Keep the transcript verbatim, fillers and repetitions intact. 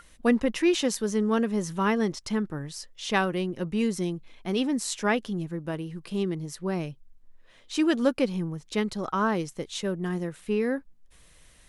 When Patricius was in one of his violent tempers, shouting, abusing, and even striking everybody who came in his way, she would look at him with gentle eyes that showed neither fear